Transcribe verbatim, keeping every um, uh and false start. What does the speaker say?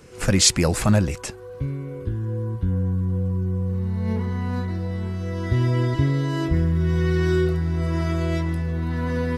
vir die speel van 'n lied.